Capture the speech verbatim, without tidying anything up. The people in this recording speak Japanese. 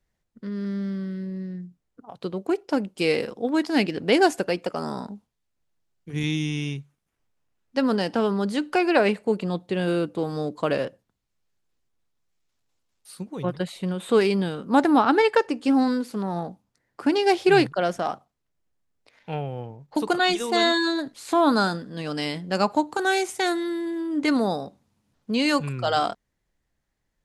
うーん。あとどこ行ったっけ覚えてないけど、ベガスとか行ったかな。ええ、でもね、多分もうじゅっかいぐらいは飛行機乗ってると思う、彼。すごいな。私の、そう、犬。まあでもアメリカって基本、その、国が広いうん。からさ、ああ、そっか、移国内動がね。線、そうなのよね。だから国内線でも、ニューヨーうん。クから